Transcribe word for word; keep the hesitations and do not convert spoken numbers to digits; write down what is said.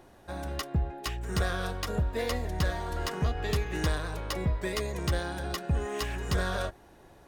nakupenda, my baby, nakupenda.